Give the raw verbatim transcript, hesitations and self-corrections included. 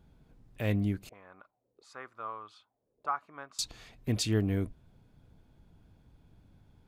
and you can save those documents into your new